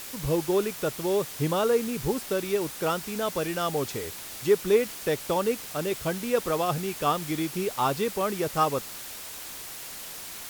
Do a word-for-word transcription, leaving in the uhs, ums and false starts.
ભૌગોલિક તત્વો હિમાલયની ભૂસ્તરીય ઉત્ક્રાંતિના પરિણામો છે, જે પ્લેટ ટેક્ટોનિક અને ખંડીય પ્રવાહની કામગીરીથી આજે પણ યથાવત્